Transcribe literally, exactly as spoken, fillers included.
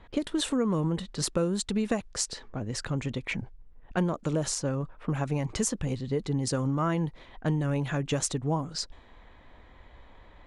Kit was for a moment disposed to be vexed by this contradiction, and not the less so from having anticipated it in his own mind and knowing how just it was.